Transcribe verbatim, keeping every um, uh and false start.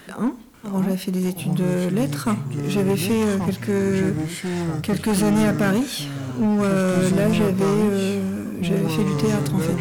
Hein Alors, j'avais fait des études de lettres. J'avais fait euh, quelques, quelques années à Paris, où euh, là, j'avais, euh, j'avais fait du théâtre, en fait.